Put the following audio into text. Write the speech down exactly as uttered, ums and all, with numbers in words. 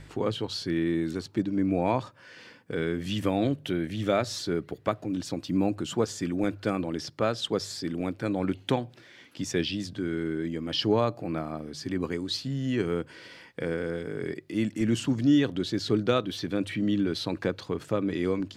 fois sur ces aspects de mémoire euh, vivante, vivace, pour pas qu'on ait le sentiment que soit c'est lointain dans l'espace, soit c'est lointain dans le temps, qu'il s'agisse de Yom HaShoah qu'on a célébré aussi, euh, euh, et, et le souvenir de ces soldats, de ces vingt-huit mille cent quatre femmes et hommes qui